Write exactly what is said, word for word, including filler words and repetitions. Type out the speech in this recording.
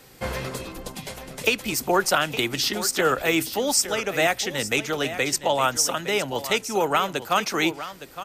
A P Sports, I'm David Schuster. A full slate of action in Major League Baseball on Sunday, and we'll take you around the country.